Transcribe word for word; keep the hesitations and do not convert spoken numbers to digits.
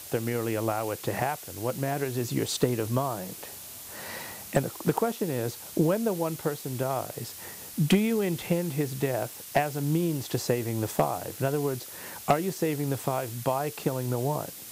They merely allow it to happen. What matters is your state of mind. And the, the question is, when the one person dies, do you intend his death as a means to saving the five? In other words, are you saving the five by killing the one?